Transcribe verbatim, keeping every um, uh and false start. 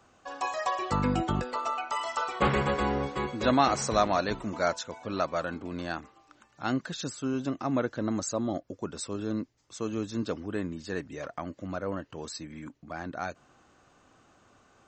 Jama'a assalamu alaikum ga cikakkun labaran duniya. An kashe sojojin Amurka na musamman uku da sojojin jamhuriyar Nijar biyar, an kuma raunata wasu biyu bayan da aka